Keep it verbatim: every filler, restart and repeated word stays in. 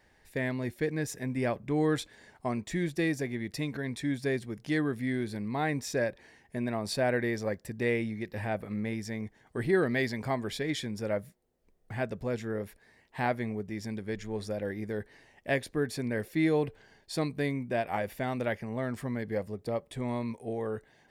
Family Fitness and the Outdoors. On Tuesdays, I give you Tinkering Tuesdays with gear reviews and mindset. And then on Saturdays, like today, you get to have amazing or hear amazing conversations that I've had the pleasure of having with these individuals that are either experts in their field, something that I've found that I can learn from. Maybe I've looked up to them, or